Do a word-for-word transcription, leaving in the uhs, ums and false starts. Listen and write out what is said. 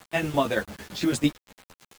and mother. She was the